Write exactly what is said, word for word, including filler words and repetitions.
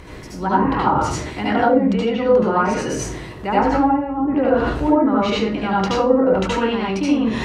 laptops, and other digital devices. That's why I wanted to forward motion in October of twenty nineteen